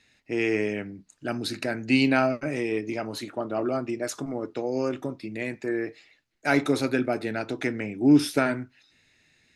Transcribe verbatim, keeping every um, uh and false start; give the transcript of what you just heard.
eh, la música andina, eh, digamos, y cuando hablo de andina es como de todo el continente, hay cosas del vallenato que me gustan,